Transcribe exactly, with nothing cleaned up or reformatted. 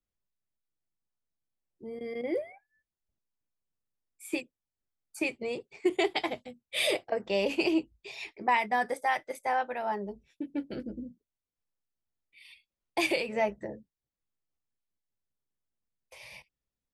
Mm, sí, Sydney. Ok. Va, no, te estaba, te estaba probando. Exacto.